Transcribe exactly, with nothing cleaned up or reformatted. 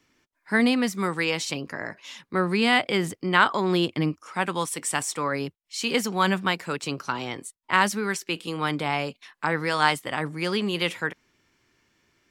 Her name is Maria Schenker. Maria is not only an incredible success story, she is one of my coaching clients. As we were speaking one day, I realized that I really needed her to